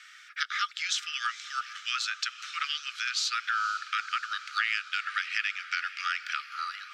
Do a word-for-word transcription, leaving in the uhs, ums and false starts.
How useful or important was it to put all of this under under a brand, under a heading of Better Buying Power?